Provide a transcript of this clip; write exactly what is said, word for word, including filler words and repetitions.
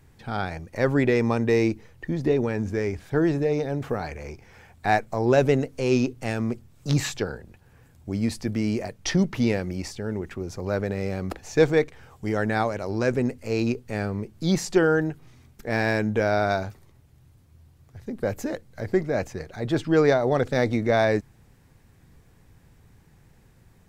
time every day, Monday, Tuesday, Wednesday, Thursday, and Friday at eleven a m Eastern. We used to be at two p m Eastern, which was eleven a m Pacific. We are now at eleven a m Eastern, and uh, I think that's it. I think that's it. I just really, I want to thank you guys.